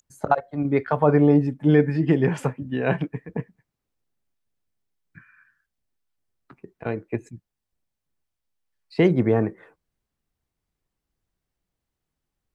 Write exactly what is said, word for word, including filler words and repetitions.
Sakin bir kafa dinleyici dinletici geliyor sanki yani. Evet, kesin. Şey gibi yani